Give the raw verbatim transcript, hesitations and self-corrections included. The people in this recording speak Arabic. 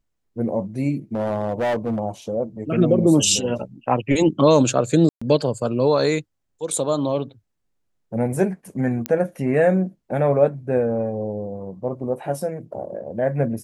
بنقضيه مع بعض مع الشباب بيكون احنا يوم برضو مش مسلي يعني. مش عارفين اه مش عارفين نظبطها، فاللي هو ايه، فرصة بقى النهارده. انا نزلت من ثلاث ايام انا والواد آه، برضه الواد حسن، آه، لعبنا بلاي